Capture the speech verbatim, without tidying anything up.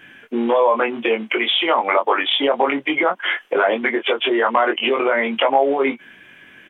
nuevamente en prisión la policía política, la gente que se hace llamar Jordan en Camagüey,